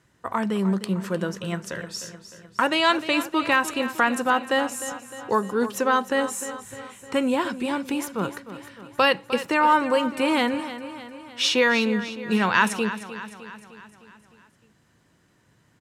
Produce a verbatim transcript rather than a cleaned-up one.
Or are they looking for those answers? Are they on Facebook asking friends about this or groups about this? Then yeah, be on Facebook. But if they're on LinkedIn sharing, you know, asking